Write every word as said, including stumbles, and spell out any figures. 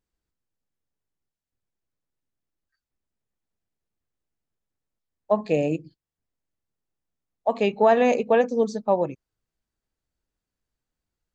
Ok, ok, ¿cuál es, y cuál es tu dulce favorito?